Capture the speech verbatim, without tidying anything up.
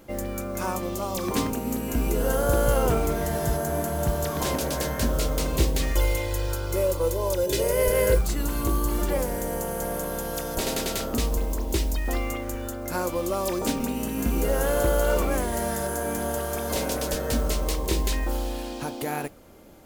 I will always be around. Never gonna let you down. I will always be around. I gotta